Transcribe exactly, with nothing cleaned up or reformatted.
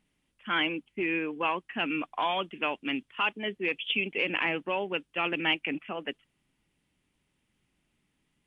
time to welcome all development partners who have tuned in. I'll roll with Dollar Mac until the